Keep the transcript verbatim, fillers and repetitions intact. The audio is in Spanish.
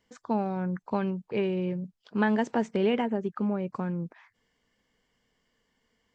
con, con eh, mangas pasteleras, así como de con